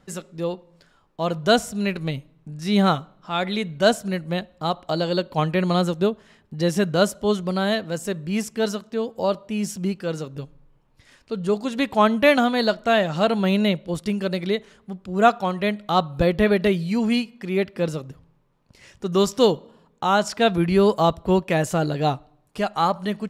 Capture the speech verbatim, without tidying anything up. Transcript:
सकते हो और दस मिनट में, जी हाँ हार्डली दस मिनट में आप अलग अलग कंटेंट बना सकते हो। जैसे दस पोस्ट बनाए वैसे बीस कर सकते हो और तीस भी कर सकते हो। तो जो कुछ भी कंटेंट हमें लगता है हर महीने पोस्टिंग करने के लिए, वो पूरा कंटेंट आप बैठे बैठे यूं ही क्रिएट कर सकते हो। तो दोस्तों आज का वीडियो आपको कैसा लगा? क्या आपने कुछ